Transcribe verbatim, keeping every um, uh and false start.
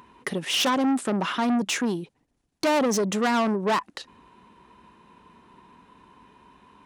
could have shot him from behind the tree, dead as a drowned rat.